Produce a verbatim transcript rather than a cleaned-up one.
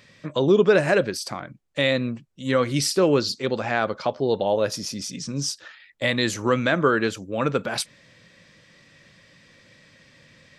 a little bit ahead of his time. And, you know, he still was able to have a couple of all S E C seasons and is remembered as one of the best